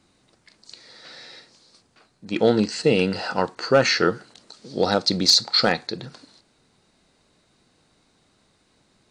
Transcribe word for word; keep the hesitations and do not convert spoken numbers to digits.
The only thing, our pressure will have to be subtracted.